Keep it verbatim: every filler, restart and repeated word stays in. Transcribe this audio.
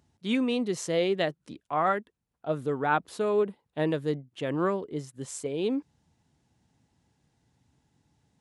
Do you mean to say that the art of the rhapsode and of the general is the same?